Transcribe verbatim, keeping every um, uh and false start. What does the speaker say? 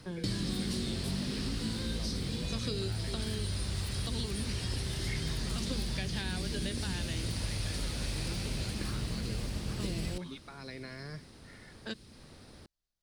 ก็คือต้องต้องลุ้นต้องสุ่มกาชาว่าจะได้ปลาอะไรโอ้โหปลาอะไรนะ